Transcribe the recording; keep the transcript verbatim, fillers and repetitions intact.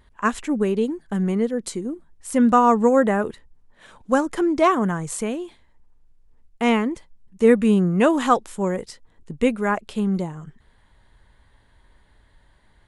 After waiting a minute or two, Simba roared out, "Welcome down, I say!" And, there being no help for it, the big rat came down.